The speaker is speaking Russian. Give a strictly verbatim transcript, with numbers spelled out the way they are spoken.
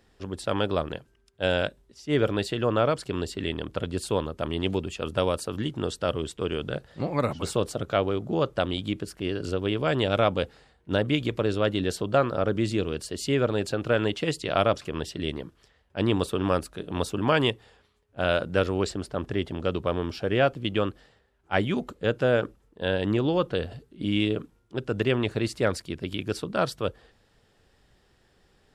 может быть, самое главное. Север населен арабским населением традиционно, там я не буду сейчас вдаваться в длительную старую историю, да, ну, шестьсот сороковой год, там египетские завоевания, арабы набеги производили, Судан арабизируется. Северные и центральные части арабским населением, они мусульмане, даже в восемьдесят третьем году, по-моему, шариат введен, а юг — это нилоты, и это древнехристианские такие государства.